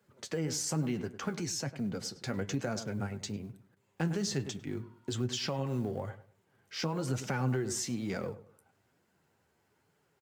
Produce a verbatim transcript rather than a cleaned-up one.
Today is Sunday, the twenty-second of September two thousand nineteen, and this interview is with Sean Moore. Sean is the founder and C E O